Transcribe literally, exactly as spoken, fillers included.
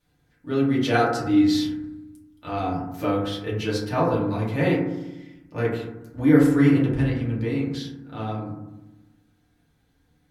really reach out to these uh, folks and just tell them, like, hey, like, we are free, independent human beings. Um,